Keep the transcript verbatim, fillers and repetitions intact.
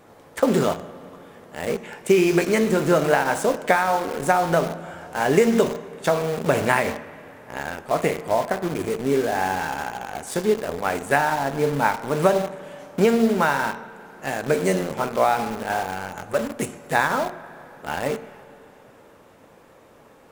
thông thường. Đấy, thì bệnh nhân thường thường là sốt cao, dao động à, liên tục trong bảy ngày, à, có thể có các cái biểu hiện như là xuất huyết ở ngoài da, niêm mạc vân vân. Nhưng mà à, bệnh nhân hoàn toàn à, vẫn tỉnh táo. Đấy.